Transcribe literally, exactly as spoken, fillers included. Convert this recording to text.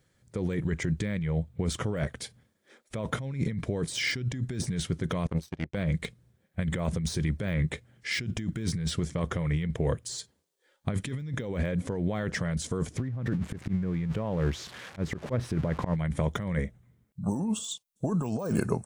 The late Richard Daniel was correct. Falcone Imports should do business with the Gotham City Bank, and Gotham City Bank should do business with Falcone Imports. I've given the go-ahead for a wire transfer of three hundred fifty million dollars as requested by Carmine Falcone. Bruce, we're delighted, of